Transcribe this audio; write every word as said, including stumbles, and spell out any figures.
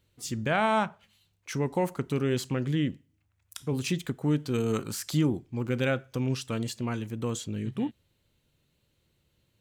тебя, чуваков, которые смогли получить какой-то скилл благодаря тому, что они снимали видосы на YouTube,